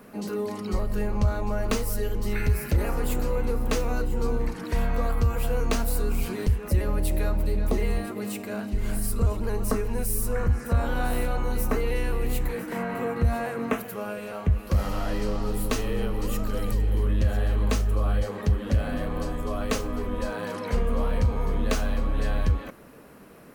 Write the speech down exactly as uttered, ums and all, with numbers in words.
Но ты, мама, не сердись, девочку люблю одну, похожа на всю жизнь. Девочка-припевочка, словно дивный сон. По району с девочкой гуляем мы вдвоем. По району с девочкой гуляем мы вдвоем. Гуляем мы вдвоем, гуляем мы вдвоем, гуляем, гуляем.